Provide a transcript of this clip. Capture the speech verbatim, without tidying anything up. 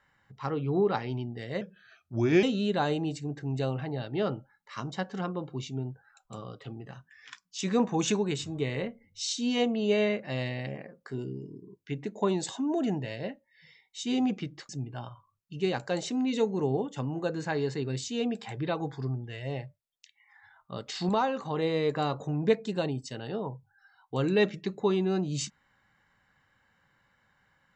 바로 요 라인인데 왜 이 라인이 지금 등장을 하냐면 다음 차트를 한번 보시면 어, 됩니다. 지금 보시고 계신 게 씨엠이의 에, 그 비트코인 선물인데 씨엠이 비트입니다. 이게 약간 심리적으로 전문가들 사이에서 이걸 씨엠이 갭이라고 부르는데 어, 주말 거래가 공백 기간이 있잖아요. 원래 비트코인은 이십